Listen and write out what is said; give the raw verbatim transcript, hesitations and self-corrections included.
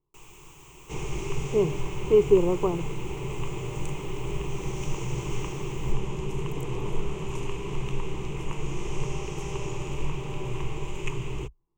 Sí, sí, sí, recuerdo.